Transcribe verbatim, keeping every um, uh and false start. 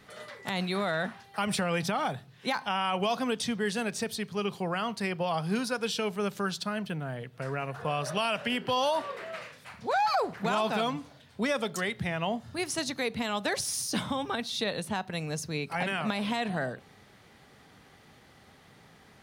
And you're... I'm Charlie Todd. Yeah. Uh, welcome to Two Beers In, a tipsy political roundtable. Uh, who's at the show for the first time tonight? By a round of applause. A lot of people. Woo! Welcome. Welcome. We have a great panel. We have such a great panel. There's so much shit is happening this week. I know. I, my head hurt.